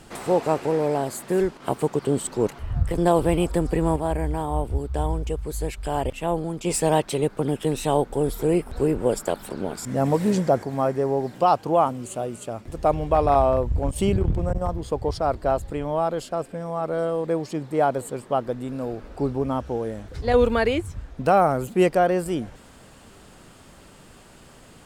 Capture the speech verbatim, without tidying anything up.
Foc acolo la stâlp a făcut un scurt. Când au venit în primăvară n-au avut, au început să-și care și au muncit săracele până când și-au construit cuibul ăsta frumos. Ne-am obișnuit acum de patru ani aici. Atât am umblat la Consiliu până ne-au adus o coșarcă azi primăvară și azi primăvară au reușit iară să-și facă din nou cuibul înapoi. Le urmăriți? Da, fiecare zi.